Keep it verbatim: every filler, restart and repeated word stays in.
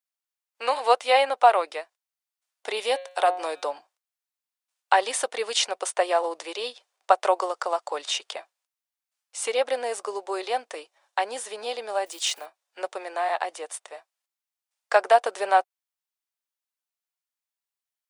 Ну вот я и на пороге. Привет, родной дом. Алиса привычно постояла у дверей, потрогала колокольчики. Серебряные с голубой лентой, они звенели мелодично, напоминая о детстве. Когда-то двенадцать